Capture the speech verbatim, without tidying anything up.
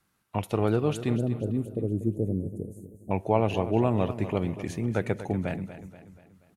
Els treballadors tindran permís per a visites a metges, el qual es regula en l'article vint-i-cinc d'aquest conveni.